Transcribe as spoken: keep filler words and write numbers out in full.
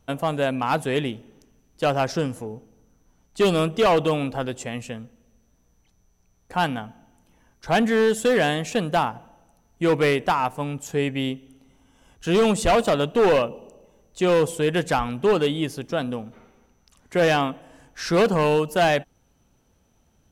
放在马嘴里，叫它顺服，就能调动它的全身。看呢，船只虽然甚大，又被大风催逼，只用小小的舵就随着掌舵的意思转动，这样舌头在